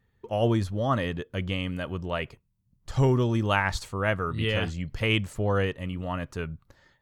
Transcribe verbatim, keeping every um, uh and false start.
always wanted a game that would like totally last forever because yeah. you paid for it and you wanted to